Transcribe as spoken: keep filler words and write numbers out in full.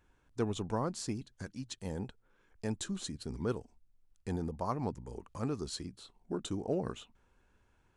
There was a broad seat at each end and two seats in the middle, and in the bottom of the boat, under the seats, were two oars.